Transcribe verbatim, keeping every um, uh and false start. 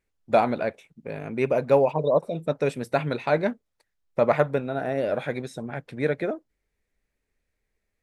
بعمل اكل، يعني بيبقى الجو حر اصلا فانت مش مستحمل حاجه، فبحب ان انا ايه اروح اجيب السماعه الكبيره كده.